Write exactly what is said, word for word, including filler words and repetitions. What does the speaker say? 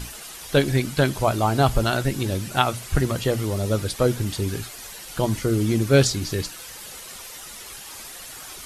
don't think don't quite line up. And I think, you know, out of pretty much everyone I've ever spoken to that's gone through a university system,